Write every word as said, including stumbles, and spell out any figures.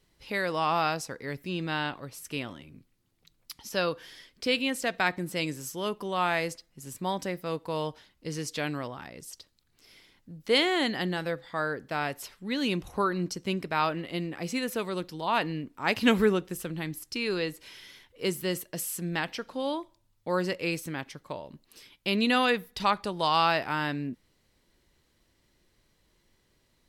hair loss or erythema or scaling. So taking a step back and saying, is this localized? Is this multifocal? Is this generalized? Then another part that's really important to think about, and, and I see this overlooked a lot, and I can overlook this sometimes too, is, is this a symmetrical or is it asymmetrical? And, you know, I've talked a lot, um,